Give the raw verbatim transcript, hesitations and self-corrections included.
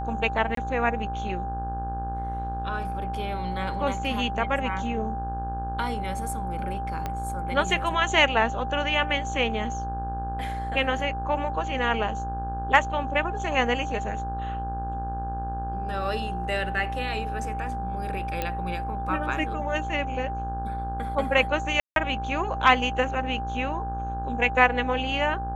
Compré carne fue barbecue. Ay, porque una, una Costillita carne esa- barbecue. Ay, no, esas son muy ricas, son No sé cómo deliciosas. hacerlas. Otro día me enseñas. Que no sé cómo cocinarlas. Las compré porque se veían deliciosas. No, y de verdad que hay recetas muy ricas y la comida con Yo no papa, sé no. cómo hacerlas. Compré costilla barbecue, alitas barbecue, compré carne molida,